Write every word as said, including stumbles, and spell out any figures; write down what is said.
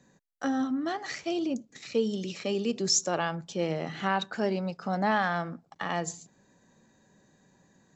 من خیلی خیلی خیلی دوست دارم که هر کاری میکنم از